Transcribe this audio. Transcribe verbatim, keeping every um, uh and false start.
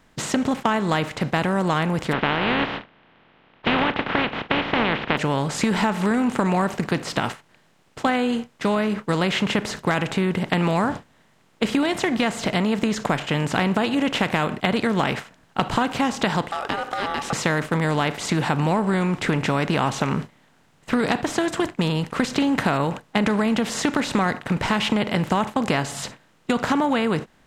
simplify life to better align with your values? Do you want to create space in your schedule so you have room for more of the good stuff? Play, joy, relationships, gratitude, and more? If you answered yes to any of these questions, I invite you to check out Edit Your Life, a podcast to help you edit the necessary from your life so you have more room to enjoy the awesome. Through episodes with me, Christine Koh, and a range of super smart, compassionate, and thoughtful guests, you'll come away with